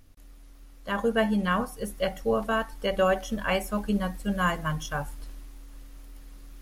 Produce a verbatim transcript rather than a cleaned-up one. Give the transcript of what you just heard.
Darüber hinaus ist er Torwart der deutschen Eishockeynationalmannschaft.